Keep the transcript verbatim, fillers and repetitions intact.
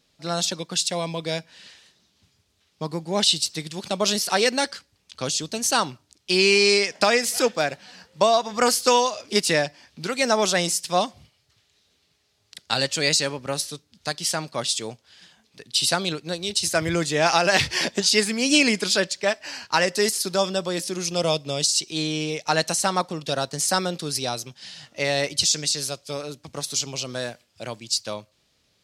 dla naszego Kościoła mogę, mogę głosić tych dwóch nabożeństw, a jednak Kościół ten sam. I to jest super, bo po prostu, wiecie, drugie nabożeństwo, ale czuję się po prostu taki sam Kościół. Ci sami, no nie ci sami ludzie, ale się zmienili troszeczkę, ale to jest cudowne, bo jest różnorodność, i, ale ta sama kultura, ten sam entuzjazm, i cieszymy się za to po prostu, że możemy robić to